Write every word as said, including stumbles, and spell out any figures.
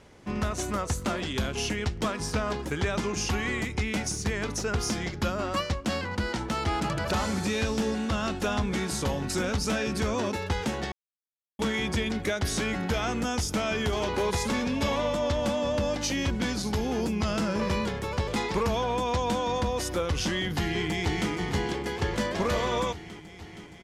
Нас настоящий бальзам для души и сердца всегда. Там, где луна, там и солнце взойдет. Новый день, как всегда, настает. После ночи безлунной просто живи.